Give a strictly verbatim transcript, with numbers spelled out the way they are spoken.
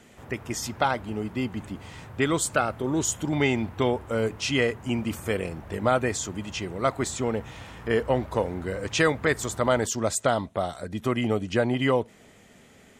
che si paghino i debiti dello Stato, lo strumento eh, ci è indifferente. Ma adesso vi dicevo la questione eh, Hong Kong. C'è un pezzo stamane sulla Stampa di Torino di Gianni Riotta